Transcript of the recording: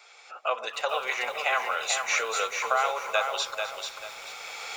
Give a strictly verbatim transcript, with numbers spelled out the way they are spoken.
of the television cameras showed a crowd that was... That was